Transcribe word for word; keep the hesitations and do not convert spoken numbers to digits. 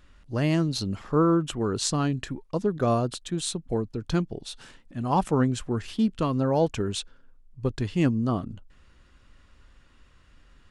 Lands and herds were assigned to other gods to support their temples, and offerings were heaped on their altars, but to him none.